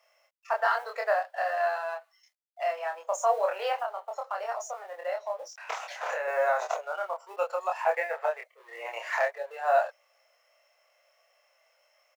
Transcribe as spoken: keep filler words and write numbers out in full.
حد عنده كده آه يعني تصور ليه احنا بنتفق عليها اصلا من البدايه خالص؟ آه عشان انا المفروض اطلع حاجه فاليبل، يعني حاجه ليها